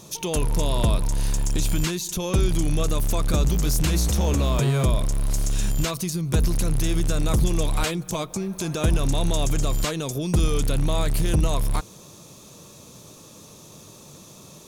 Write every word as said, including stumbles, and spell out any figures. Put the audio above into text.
stolpert. Ich bin nicht toll, du Motherfucker, du bist nicht toller, ja. Yeah. Nach diesem Battle kann David danach nur noch einpacken, denn deine Mama will nach deiner Runde dein Mark hin nach